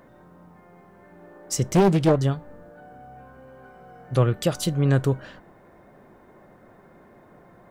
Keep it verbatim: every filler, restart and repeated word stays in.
C'était des gardiens. Dans le quartier de Minato.